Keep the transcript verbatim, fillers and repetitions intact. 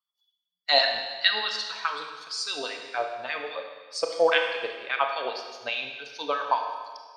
An enlisted housing facility has naval support activity, and a police is named Fuller Hall.